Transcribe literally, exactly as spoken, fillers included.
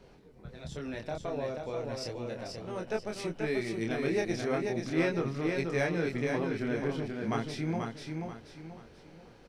¿Solo una etapa o va a haber una segunda etapa? No, etapa siempre, en la medida que se van cumpliendo. Este año definimos dos millones de pesos máximo.